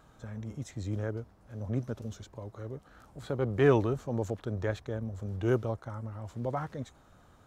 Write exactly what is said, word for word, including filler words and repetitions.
zijn die iets gezien hebben en nog niet met ons gesproken hebben. Of ze hebben beelden van bijvoorbeeld een dashcam of een deurbelcamera of een bewakingscamera.